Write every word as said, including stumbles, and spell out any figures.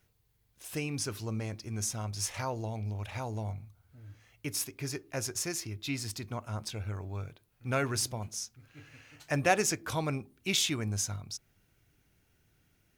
themes of lament in the Psalms is, how long, Lord, how long? Mm. It's because, it, as it says here, Jesus did not answer her a word, no response. And that is a common issue in the Psalms.